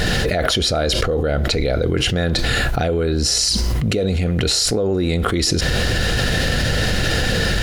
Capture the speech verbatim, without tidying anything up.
exercise program together, which meant I was getting him to slowly increase his